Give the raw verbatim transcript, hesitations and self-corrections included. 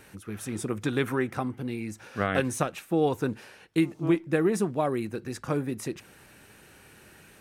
We've seen sort of delivery companies right. and such forth. And it, we, there is a worry that this COVID situation